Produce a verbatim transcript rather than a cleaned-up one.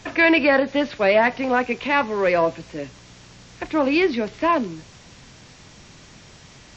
Not going to get it this way, acting like a cavalry officer. After all, he is your son.